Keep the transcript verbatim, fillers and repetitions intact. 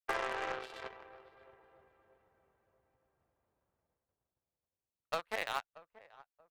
Okay, I, okay, I, okay.